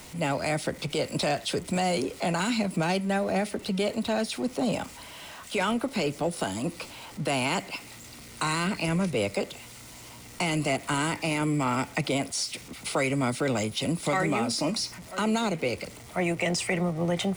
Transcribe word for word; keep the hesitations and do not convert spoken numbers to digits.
no effort to get in touch with me, and I have made no effort to get in touch with them. Younger people think that I am a bigot and that I am uh, against freedom of religion for Are the Muslims. You? I'm not a bigot. Are you against freedom of religion